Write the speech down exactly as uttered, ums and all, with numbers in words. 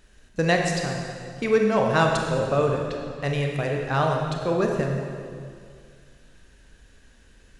The next time, he would know how to go about it, and he invited Alan to go with him.